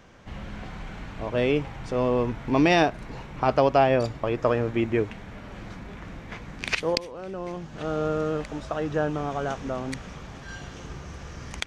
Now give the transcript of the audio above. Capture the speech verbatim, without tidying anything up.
Okay, so mamaya hataw tayo, pakita ko yung video. So ano, uh, kumusta kayo dyan mga ka-lockdown?